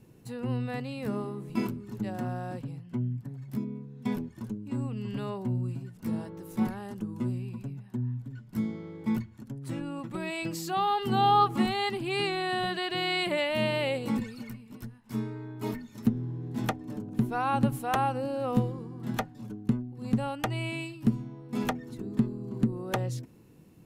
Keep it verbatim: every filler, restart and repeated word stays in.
Too many of you dying. You know we've got to find a way to bring some love in here today. Father, Father, oh, we don't need to ask.